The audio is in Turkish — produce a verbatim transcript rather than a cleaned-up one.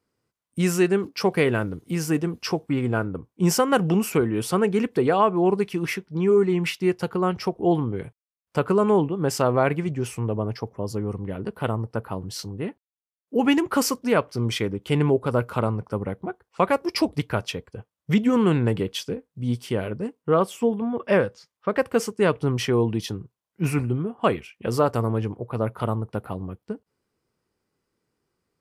İzledim, çok eğlendim. İzledim, çok bilgilendim. İnsanlar bunu söylüyor. Sana gelip de ya abi oradaki ışık niye öyleymiş diye takılan çok olmuyor. Takılan oldu. Mesela vergi videosunda bana çok fazla yorum geldi. Karanlıkta kalmışsın diye. O benim kasıtlı yaptığım bir şeydi. Kendimi o kadar karanlıkta bırakmak. Fakat bu çok dikkat çekti. Videonun önüne geçti bir iki yerde. Rahatsız oldum mu? Evet. Fakat kasıtlı yaptığım bir şey olduğu için üzüldüm mü? Hayır. Ya zaten amacım o kadar karanlıkta kalmaktı.